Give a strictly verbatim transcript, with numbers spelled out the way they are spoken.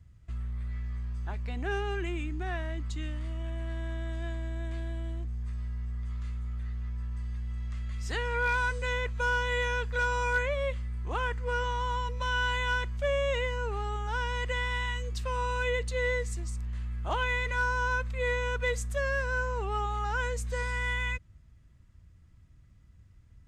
I can only imagine, surrounded by your glory, what will my heart feel? Will I dance for you, Jesus? Oh, enough you be still.